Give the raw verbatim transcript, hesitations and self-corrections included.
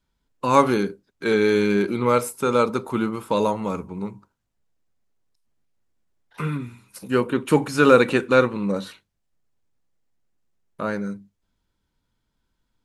Abi e, üniversitelerde kulübü falan var bunun. Yok yok, çok güzel hareketler bunlar. Aynen.